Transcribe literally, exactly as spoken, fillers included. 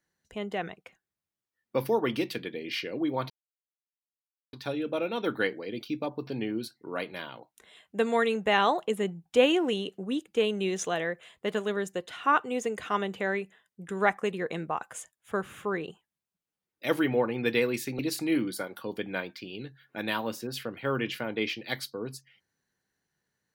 pandemic. Before we get to today's show, we want to tell you about another great way to keep up with the news right now. The Morning Bell is a daily weekday newsletter that delivers the top news and commentary directly to your inbox for free. Every morning, the Daily sees the latest news on covid nineteen, analysis from Heritage Foundation experts,